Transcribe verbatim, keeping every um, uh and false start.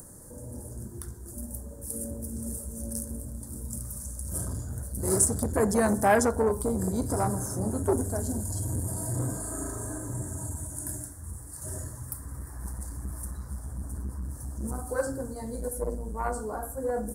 Esse aqui para adiantar, eu já coloquei mita lá no fundo, tudo, tá, gente? Uma coisa que a minha amiga fez no vaso lá foi abrir